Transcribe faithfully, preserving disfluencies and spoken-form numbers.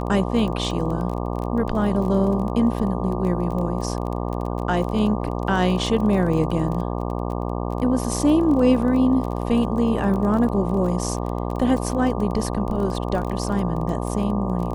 "I think, Sheila," replied a low, infinitely weary voice, "I think I should marry again." It was the same wavering, faintly ironical voice that had slightly discomposed Doctor Simon that same morning.